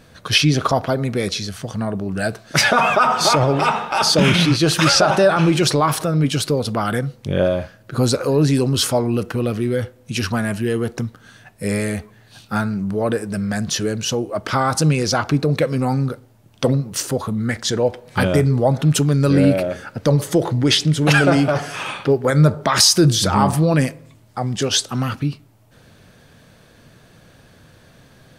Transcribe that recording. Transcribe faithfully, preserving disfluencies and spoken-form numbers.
Because she's a cop like me, bitch. She's a fucking horrible red. so so she's just, we sat there and we just laughed and we just thought about him. Yeah. Because all he done was follow Liverpool everywhere. He just went everywhere with them. Uh, and what it meant to him. So a part of me is happy, don't get me wrong. Don't fucking mix it up. Yeah. I didn't want them to win the yeah. league. I don't fucking wish them to win the league. But when the bastards mm-hmm. have won it, I'm just, I'm happy.